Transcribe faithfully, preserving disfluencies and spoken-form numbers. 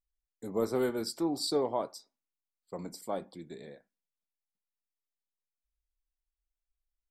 It was however still so hot from its flight through the air.